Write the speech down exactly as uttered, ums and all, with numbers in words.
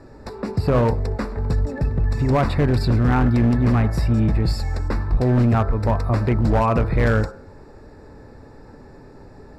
So if you watch hairdressers around you, you might see just pulling up a, a big wad of hair